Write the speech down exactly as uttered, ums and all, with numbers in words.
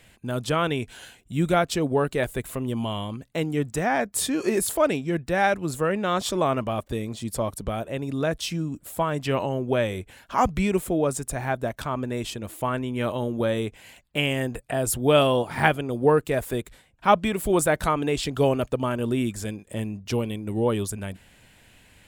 Now, Johnny, you got your work ethic from your mom and your dad, too. It's funny. Your dad was very nonchalant about things you talked about, and he let you find your own way. How beautiful was it to have that combination of finding your own way and as well having the work ethic? How beautiful was that combination going up the minor leagues and, and joining the Royals in ninety?